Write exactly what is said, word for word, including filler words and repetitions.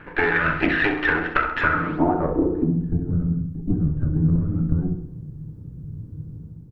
There are these symptoms, but um, we're not looking to, um, we're not tapping on them at all.